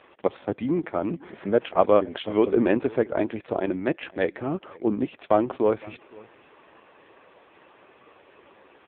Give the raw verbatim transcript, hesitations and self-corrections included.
was verdienen kann, aber wird im Endeffekt eigentlich zu einem Matchmaker und nicht zwangsläufig